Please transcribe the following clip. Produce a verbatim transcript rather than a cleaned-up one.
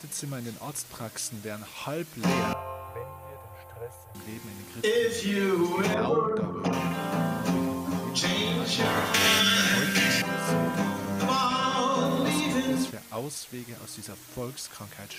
Wartezimmer in den Arztpraxen wären halb leer, wenn wir den Stress im Leben in den Griff kriegen. Genau darüber was wir Auswege aus dieser Volkskrankheit